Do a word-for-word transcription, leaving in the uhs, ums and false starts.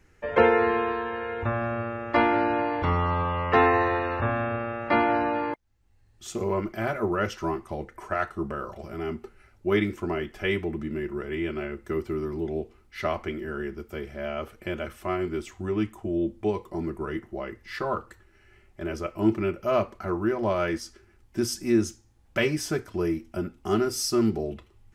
So I'm at a restaurant called Cracker Barrel, and I'm waiting for my table to be made ready, and I go through their little shopping area that they have, and I find this really cool book on the great white shark. And as I open it up, I realize this is basically an unassembled